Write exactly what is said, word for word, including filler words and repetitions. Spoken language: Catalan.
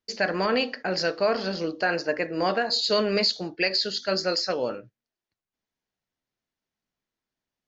harmònic, els acords resultants d'aquest mode són més complexos que els del segon.